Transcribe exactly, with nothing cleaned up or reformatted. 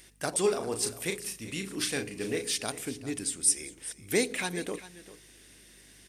Das soll aber uns Effekt, die Bibelausstellung, die demnächst stattfindet, nicht so sehen. Wer kann ja dort